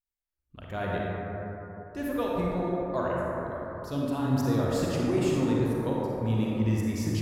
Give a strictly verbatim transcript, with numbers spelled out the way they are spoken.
Like I do. Difficult people are everywhere. Sometimes they are situationally difficult, meaning it is the situation